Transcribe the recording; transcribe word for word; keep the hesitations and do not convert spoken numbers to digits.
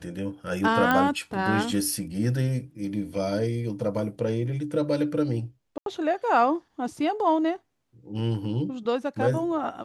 entendeu? Aí eu trabalho Ah, tipo dois tá. dias seguidos e ele vai, eu trabalho para ele, ele trabalha para mim. Poxa, legal. Assim é bom, né? Uhum. Os dois Mas acabam ah,